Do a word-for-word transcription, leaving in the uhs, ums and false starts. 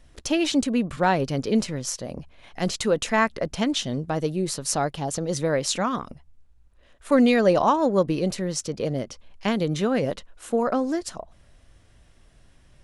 Temptation to be bright and interesting, and to attract attention by the use of sarcasm is very strong. For nearly all will be interested in it and enjoy it for a little.